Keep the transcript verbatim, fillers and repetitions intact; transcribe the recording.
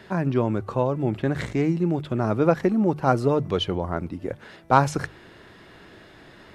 انجام کار ممکنه خیلی متنوع و خیلی متضاد باشه با هم دیگه. بحث